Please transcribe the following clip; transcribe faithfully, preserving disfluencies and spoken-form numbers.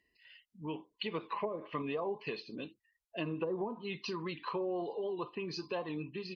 will give a quote from the Old Testament, and they want you to recall all the things that that envisages